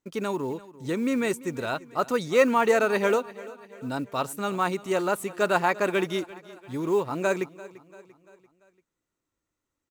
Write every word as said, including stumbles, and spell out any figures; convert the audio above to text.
ಬ್ಯಾಂಕಿನವ್ರು ಎಮ್ಮಿ ಮೇಯ್ಸ್ತಿದ್ರ ಅಥ್ವಾ ಏನ್ ಮಾಡ್ಯಾರರೆ ಹೇಳು? ನನ್ ಪರ್ಸನಲ್ ಮಾಹಿತಿ ಎಲ್ಲ ಸಿಕ್ಕದ ಹ್ಯಾಕರ್ಗಳಿಗಿ. ಇವ್ರು ಹಂಗಾಗ್ಲಿಕ್